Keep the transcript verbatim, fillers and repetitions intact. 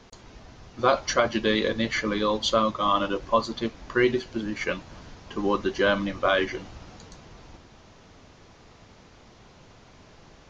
That tragedy initially also garnered a positive predisposition toward the German invasion.